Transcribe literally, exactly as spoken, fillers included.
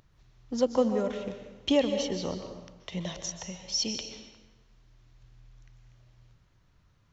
Закон Мерфи. Первый сезон. Двенадцатая серия.